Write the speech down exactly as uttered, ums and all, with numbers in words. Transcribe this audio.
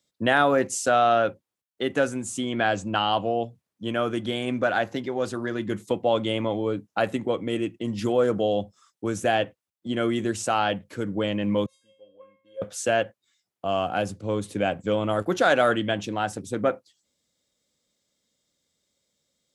now it's, uh, it doesn't seem as novel, you know, the game, but I think it was a really good football game. It was, I think what made it enjoyable was that, you know, either side could win and most people wouldn't be upset, uh, as opposed to that villain arc, which I had already mentioned last episode. But